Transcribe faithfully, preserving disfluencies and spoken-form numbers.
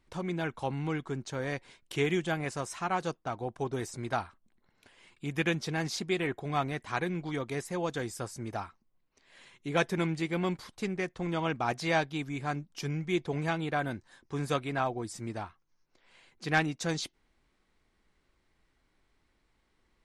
터미널 건물 근처의 계류장에서 사라졌다고 보도했습니다. 이들은 지난 십일일 공항의 다른 구역에 세워져 있었습니다. 이 같은 움직임은 푸틴 대통령을 맞이하기 위한 준비 동향이라는 분석이 나오고 있습니다. 지난 이천십